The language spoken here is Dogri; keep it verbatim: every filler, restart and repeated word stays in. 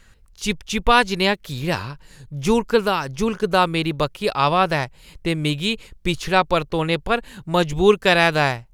चिपचिपा जनेहा कीड़ा जुलकदा-जुलकदा मेरी बक्खी आवा दा ऐ ते मिगी पिछड़ा परतोने पर मजबूर करै दा ऐ।